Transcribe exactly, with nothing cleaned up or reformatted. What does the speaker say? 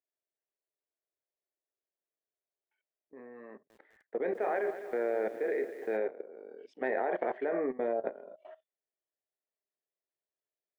إمم. طب أنت عارف فرقة اسمها إيه، عارف أفلام